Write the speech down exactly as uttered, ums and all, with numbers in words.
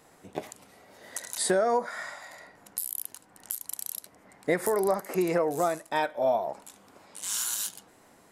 So, if we're lucky, it'll run at all.